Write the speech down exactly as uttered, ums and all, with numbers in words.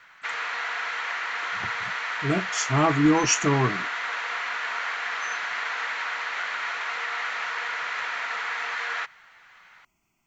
Let's have your story.